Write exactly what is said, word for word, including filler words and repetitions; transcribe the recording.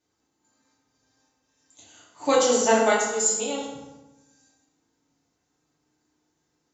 хочешь взорвать весь мир